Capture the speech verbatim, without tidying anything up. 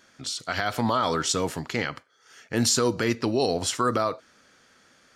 a half a mile or so from camp, and so bait the wolves for about